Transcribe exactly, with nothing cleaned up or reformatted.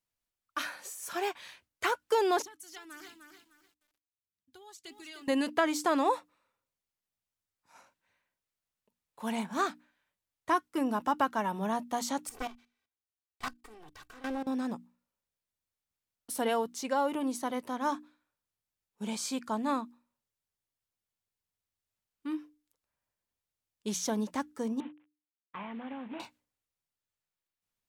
あ、それたっくんのシャツじゃない。どうしてクレヨンで塗ったりしたの？これはたっくんがパパからもらったシャツで、たっくんの宝物なの。それを違う色にされたら嬉しいかな？うん。一緒にたっくんに謝ろうね。